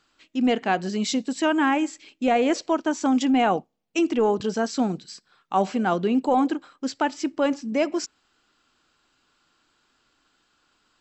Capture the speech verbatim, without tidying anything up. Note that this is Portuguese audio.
e mercados institucionais e a exportação de mel, entre outros assuntos. Ao final do encontro, os participantes degustaram